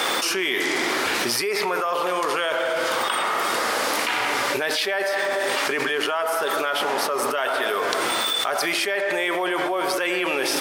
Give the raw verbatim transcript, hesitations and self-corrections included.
шире. Здесь мы должны уже начать приближаться к нашему Создателю, отвечать на Его любовь взаимностью.